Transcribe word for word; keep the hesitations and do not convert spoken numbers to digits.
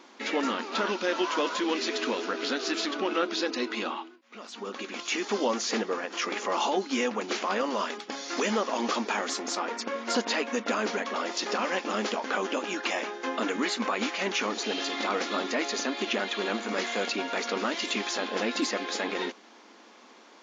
six one nine. Total payable twelve two one six twelve. Representative six point nine percent A P R. Plus, we'll give you two for one cinema entry for a whole year when you buy online. We're not on comparison sites, so take the Direct Line to direct line dot co dot U K. Underwritten by U K Insurance Limited. Direct Line data seventh of January to eleventh of May thirteen based on ninety-two percent and eighty-seven percent getting...